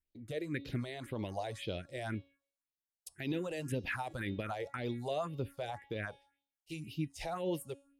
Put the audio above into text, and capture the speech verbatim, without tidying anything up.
getting the command from Elisha. And I know what ends up happening, but I, I love the fact that he, he tells the